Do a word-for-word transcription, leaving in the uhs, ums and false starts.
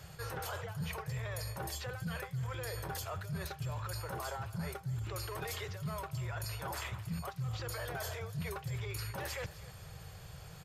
हथियार छोड़े हैं, चलाना नहीं भूले। अगर इस चौखट पर बारात आई तो टोले की जगह उनकी अर्थियां उठेगी और सबसे पहले अर्थी उसकी उठेगी जिसके